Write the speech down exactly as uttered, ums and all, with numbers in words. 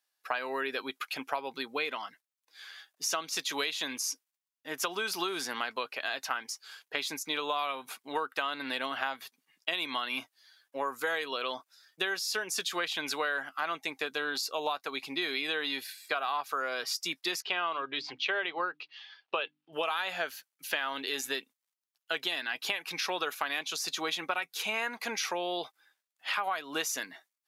priority that we can probably wait on. Some situations, it's a lose-lose in my book at times. Patients need a lot of work done and they don't have any money or very little. There's certain situations where I don't think that there's a lot that we can do. Either you've got to offer a steep discount or do some charity work. But what I have found is that, again, I can't control their financial situation, but I can control how I listen.